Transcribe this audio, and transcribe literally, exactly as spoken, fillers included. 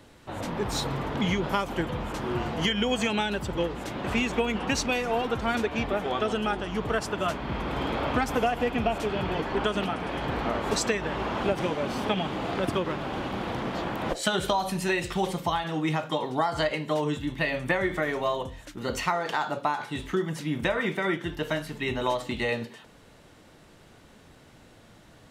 It's, you have to. You lose your man, it's a goal. If he's going this way all the time, the keeper, doesn't matter. You press the guy. Press the guy, take him back to his own goal. It doesn't matter. Just stay there. Let's go, guys. Come on. Let's go, Brendan. So starting today's quarter-final, we have got Raza in goal, who's been playing very, very well. We've got Tarek at the back, who's proven to be very, very good defensively in the last few games.